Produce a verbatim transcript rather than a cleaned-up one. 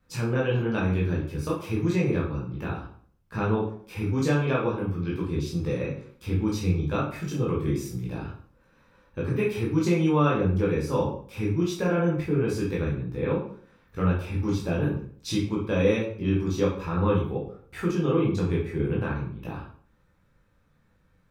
장난을 하는 아이를 가리켜서 개구쟁이라고 합니다. 간혹 개구장이라고 하는 분들도 계신데 개구쟁이가 표준어로 되어 있습니다. 근데 개구쟁이와 연결해서 개구지다라는 표현을 쓸 때가 있는데요. 그러나 개구지다는 지구따의 일부 지역 방언이고 표준어로 인정된 표현은 아닙니다.